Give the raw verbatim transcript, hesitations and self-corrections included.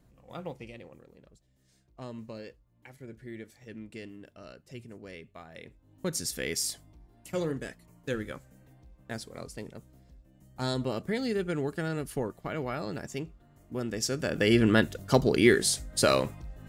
No, I don't think anyone really knows. Um, but after the period of him getting uh, taken away by, what's his face? Kelleran Beck. There we go. That's what I was thinking of. Um, but apparently they've been working on it for quite a while, and I think when they said that, they even meant a couple of years. So